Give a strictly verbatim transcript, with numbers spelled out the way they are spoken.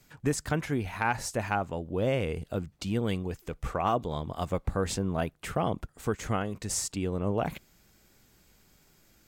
This country has to have a way of dealing with the problem of a person like Trump for trying to steal an election.